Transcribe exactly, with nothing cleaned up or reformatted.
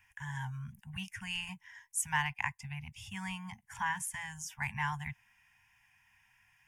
um, weekly somatic activated healing classes. Right now they're